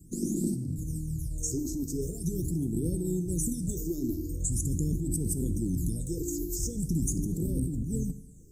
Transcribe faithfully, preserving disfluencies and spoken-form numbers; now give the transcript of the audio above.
Слушайте радио Крым Реалии на средних волнах. Частота пятьсот сорок девять килогерц в семь тридцать утра и днем.